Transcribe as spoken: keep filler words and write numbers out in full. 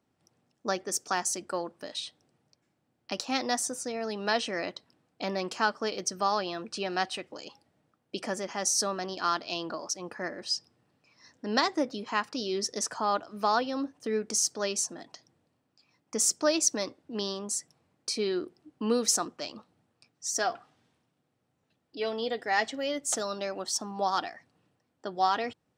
like this plastic goldfish. I can't necessarily measure it and then calculate its volume geometrically, because it has so many odd angles and curves. The method you have to use is called volume through displacement. Displacement means to move something. So, you'll need a graduated cylinder with some water. The water